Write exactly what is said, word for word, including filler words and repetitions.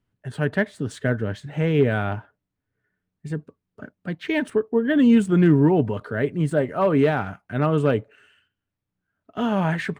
And so I texted the scheduler. I said, "Hey, uh," I said, "by, by chance, we're we're gonna use the new rule book, right?" And he's like, "Oh yeah." And I was like, "Oh, I should